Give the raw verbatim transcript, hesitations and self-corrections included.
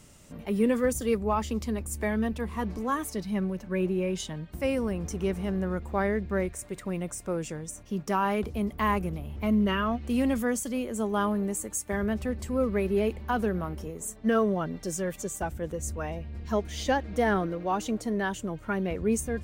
A University of Washington experimenter had blasted him with radiation, failing to give him the required breaks between exposures. He died in agony, and now the university is allowing this experimenter to irradiate other monkeys. No one deserves to suffer this way. Help shut down the Washington National Primate Research